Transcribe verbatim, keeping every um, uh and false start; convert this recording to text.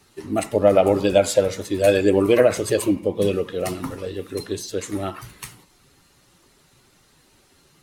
más por la labor de darse a la sociedad, de devolver a la sociedad un poco de lo que ganan, ¿verdad? Yo creo que esto es una...